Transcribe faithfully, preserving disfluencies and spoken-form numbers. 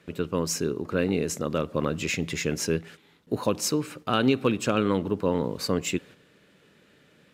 Komitet Pomocy Ukrainie jest nadal ponad dziesięć tysięcy uchodźców, a niepoliczalną grupą są ci,